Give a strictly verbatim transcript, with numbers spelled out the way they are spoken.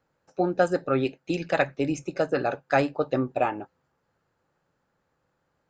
puntas de proyectil características del Arcaico temprano.